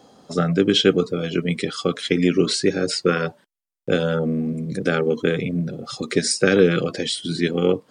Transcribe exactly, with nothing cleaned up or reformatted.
زنده بشه با توجه به اینکه خاک خیلی رسی هست و در واقع این خاکستر آتش سوزی ها